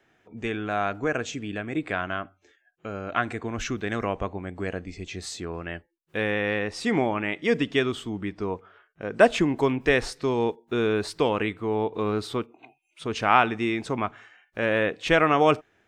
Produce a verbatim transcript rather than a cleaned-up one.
della guerra civile americana, eh, anche conosciuta in Europa come guerra di secessione. Eh, Simone, io ti chiedo subito, eh, dacci un contesto eh, storico, eh, so- sociale, di, insomma, eh, c'era una volta